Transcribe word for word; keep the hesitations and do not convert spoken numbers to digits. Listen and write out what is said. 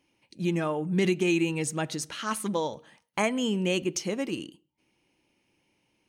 you know, mitigating as much as possible any negativity.